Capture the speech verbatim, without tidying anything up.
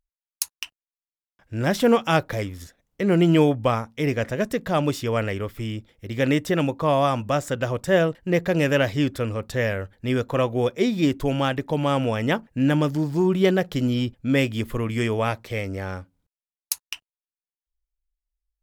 National Archives ino ni nyumba iri gatagati ka muciĩ wa Nairobi iriganĩtie na mũkawa wa Ambassador Hotel na Kang'ethera Hilton Hotel niwe koragwo ĩigĩtwo maandĩko ma mwanya na mathuthuria na kinyi megiĩ bũrũri ũyũ wa Kenya.